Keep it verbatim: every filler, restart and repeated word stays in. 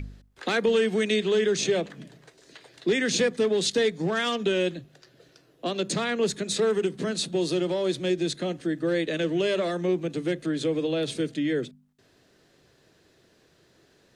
I believe we need leadership. Leadership that will stay grounded on the timeless conservative principles that have always made this country great and have led our movement to victories over the last fifty years.